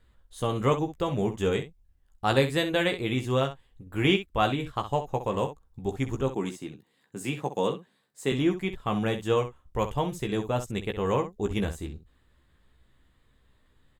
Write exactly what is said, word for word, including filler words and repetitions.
চন্দ্ৰগুপ্ত মৌৰ্যই আলেকজেণ্ডাৰে এৰি যোৱা গ্ৰীক পালি শাসকসকলক বশীভূত কৰিছিল, যিসকল চেলেউকিড সাম্ৰাজ্যৰ প্ৰথম চেলেউকাছ নিকেটৰৰ অধীন আছিল।